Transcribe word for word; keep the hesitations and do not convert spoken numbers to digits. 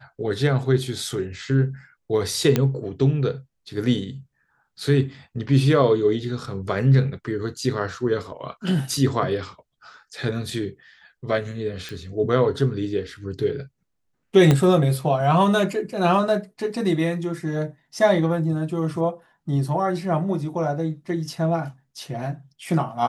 我这样会去损失我现有股东的这个利益。所以你必须要有一个很完整的，比如说计划书也好啊，计划也好，才能去完成这件事情。我不知道我这么理解是不是对的？对你说的没错，然后呢，这这，然后呢，这这里边就是下一个问题呢，就是说你从二级市场募集过来的这一千万钱去哪儿了？